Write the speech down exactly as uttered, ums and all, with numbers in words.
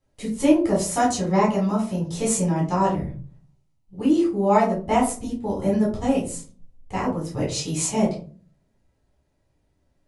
To think of such a ragamuffin kissing our daughter. We who are the best people in the place. That was what she said.